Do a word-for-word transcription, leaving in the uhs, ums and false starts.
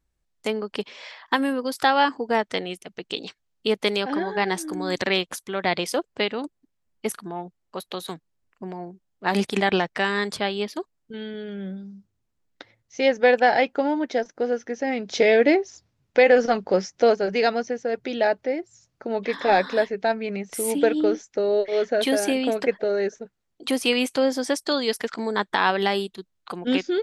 Tengo que, a mí me gustaba jugar tenis de pequeña y he tenido como ganas como de Ah, reexplorar eso, pero es como costoso, como alquilar la cancha y eso. mm, sí, es verdad, hay como muchas cosas que se ven chéveres, pero son costosas. Digamos eso de Pilates, como que cada clase también es súper Sí, costosa, o yo sí he sea, como visto, que todo eso. yo sí he visto esos estudios que es como una tabla y tú como que Ujú,